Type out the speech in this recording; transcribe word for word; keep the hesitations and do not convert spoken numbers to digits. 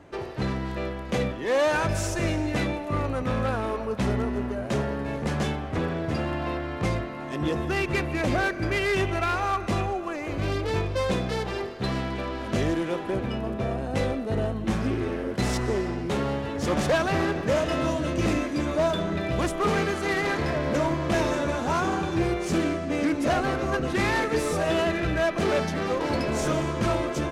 Yeah, I've seen you running around with that other guy. And you think if you hurt me that I'll go away. Made it up in my mind that I'm here to stay. So tell him, never gonna give you up. Whisper in his ear, no matter how you treat me. You tell him that Jerry said he'll never let you go. So don't you